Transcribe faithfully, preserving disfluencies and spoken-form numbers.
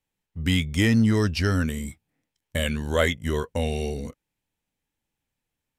Begin your journey and write your own.